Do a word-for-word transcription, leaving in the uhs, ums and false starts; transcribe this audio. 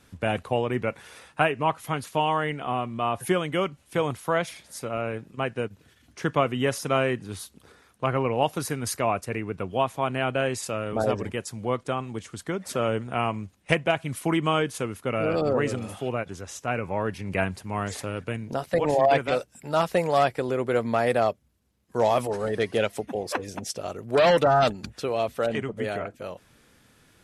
bad quality. But, hey, microphone's firing. I'm uh, feeling good, feeling fresh. So made the trip over yesterday, just like a little office in the sky, Teddy, with the Wi-Fi nowadays. So I was Amazing. able to get some work done, which was good. So um, head back in footy mode. So we've got a oh. reason for that. There's a State of Origin game tomorrow. So I've been nothing like a, nothing like a little bit of made-up rivalry to get a football season started. Well done to our friend from the A F L.